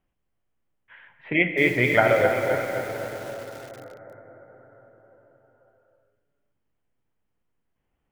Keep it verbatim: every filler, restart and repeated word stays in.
Sí, sí, sí, claro.